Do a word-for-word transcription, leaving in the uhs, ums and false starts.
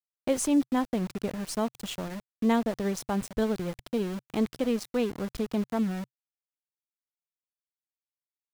It seemed nothing to get herself to shore, now that the responsibility of Kitty and Kitty's weight were taken from her.